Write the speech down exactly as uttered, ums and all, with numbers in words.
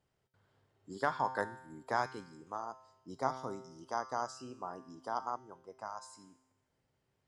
而家學緊瑜伽嘅姨媽，而家去宜家家私買宜家啱用嘅家私。